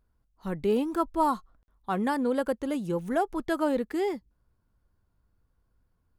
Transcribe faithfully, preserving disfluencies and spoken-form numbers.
அடேங்கப்பா! அண்ணா நூலகத்துல எவ்ளோ புத்தகம் இருக்கு!